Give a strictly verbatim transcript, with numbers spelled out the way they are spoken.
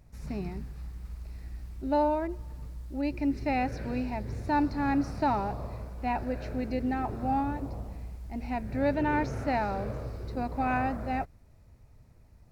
sin. Lord, we confess we have sometimes sought that which we did not want and have driven ourselves to acquire that